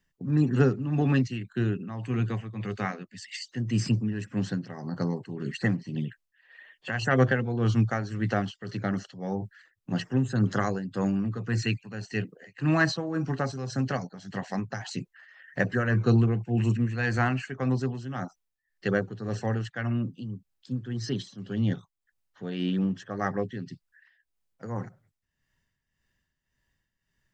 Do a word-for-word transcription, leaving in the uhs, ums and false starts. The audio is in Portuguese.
Não vou mentir que na altura que ele foi contratado, eu pensei setenta e cinco milhões para um central naquela altura. Isto é muito dinheiro. Já achava que eram valores um bocado exorbitantes de praticar no futebol, mas por um central, então nunca pensei que pudesse ter. É que não é só a importância da central, que é um central fantástico. A pior época do Liverpool dos últimos dez anos foi quando eles evolucionaram. Teve a época toda fora, eles ficaram em quinto ou em sexto, se não estou em erro. Foi um descalabro autêntico. Agora,